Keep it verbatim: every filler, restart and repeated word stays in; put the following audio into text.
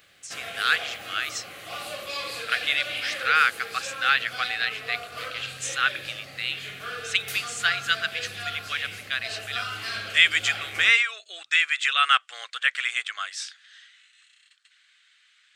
Cidade demais para querer mostrar a capacidade, a qualidade técnica que a gente sabe que ele tem, sem pensar exatamente como ele pode aplicar isso melhor. David no meio ou David lá na ponta? Onde é que ele rende mais?